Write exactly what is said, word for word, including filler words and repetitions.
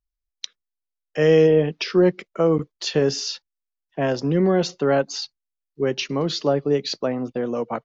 A trichotis has numerous threats, which most likely explains their low population.